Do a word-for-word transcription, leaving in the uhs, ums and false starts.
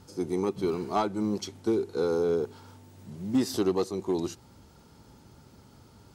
Dediğim atıyorum, albümüm çıktı, ee, bir sürü basın kuruluşu